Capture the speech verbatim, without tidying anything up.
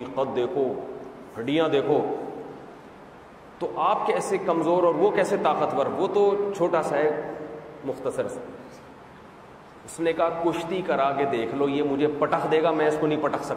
कद देखो, हड्डियां देखो, तो आप कैसे कमजोर और वो कैसे ताकतवर, वो तो छोटा सा है, मुख्तसर सा। उसने कहा कुश्ती करा के देख लो, ये मुझे पटक देगा, मैं इसको नहीं पटक सकता।